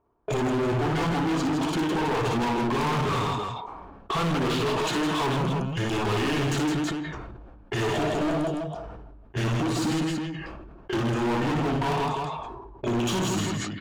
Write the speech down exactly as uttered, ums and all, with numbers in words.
Obwongo n'amagezi g'okuteeka abantu ba Uganda kandi nibashobora kuteekamu enyama y'ente, enkoko, embuzi, eminwa y'enoma, obucuzi